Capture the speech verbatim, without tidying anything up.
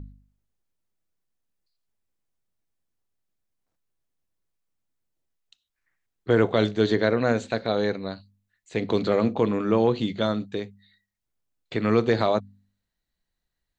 Pero cuando llegaron a esta caverna, se encontraron con un lobo gigante que no los dejaba.